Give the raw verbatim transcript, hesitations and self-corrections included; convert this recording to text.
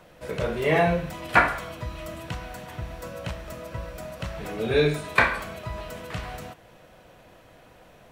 Secar bien. Inglés.